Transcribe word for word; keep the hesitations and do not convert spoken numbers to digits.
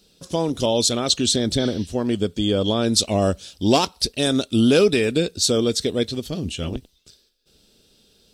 Phone calls, and Oscar Santana informed me that the uh, lines are locked and loaded. So let's get right to the phone, shall we?